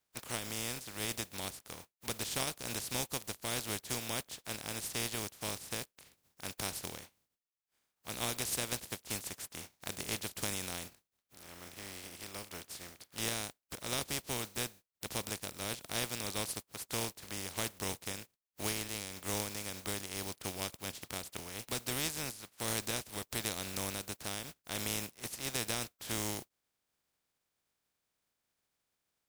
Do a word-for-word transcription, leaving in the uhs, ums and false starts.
the Crimeans raided Moscow. But the shock and the smoke of the fires were too much, and Anastasia would fall sick and pass away on August seventh, fifteen sixty, at the age of twenty-nine. Yeah, I mean, he, he loved her, it seemed. Yeah, a lot of people did, the public at large. Ivan was also was told to be heartbroken, wailing and groaning and barely able to walk when she passed away. But the reasons for her death were pretty unknown at the time. I mean, it's either down to